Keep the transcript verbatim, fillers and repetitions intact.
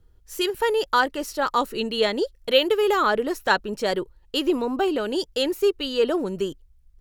Symphony orchestra of ఇండియాని రెండువేల ఆరులో స్థాపించారు, ఇది ముంబైలోని ఎన్సిపిఏలో ఉంది.